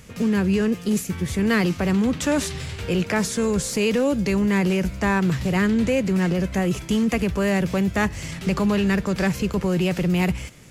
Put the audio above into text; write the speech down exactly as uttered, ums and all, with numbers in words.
un avión institucional. Para muchos, el caso cero de una alerta más grande, de una alerta distinta que puede dar cuenta de cómo el narcotráfico podría permear